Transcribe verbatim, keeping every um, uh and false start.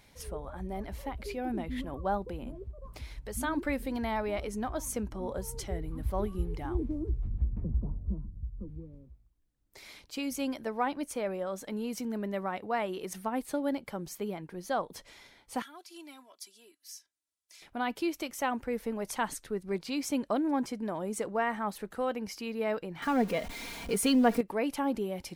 and then affect your emotional well-being. But soundproofing an area is not as simple as turning the volume down. Choosing the right materials and using them in the right way is vital when it comes to the end result. So how do you know what to use? When Acoustic Soundproofing were tasked with reducing unwanted noise at Warehouse Recording Studio in Harrogate, it seemed like a great idea to